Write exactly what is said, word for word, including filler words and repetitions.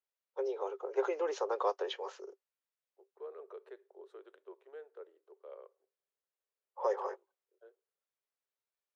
何があるかな。逆にノリさんなんかあったりします？僕はなんか結構そういう時ドキュメンタリーとか、はいはい。ね、